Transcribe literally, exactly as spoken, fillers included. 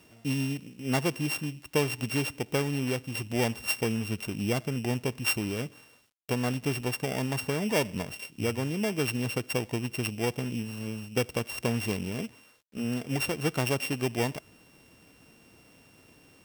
I nawet jeśli ktoś gdzieś popełnił jakiś błąd w swoim życiu i ja ten błąd opisuję, to na litość boską on ma swoją godność. Ja go nie mogę zmieszać całkowicie z błotem i zdeptać w tą ziemię. Muszę wykazać jego błąd.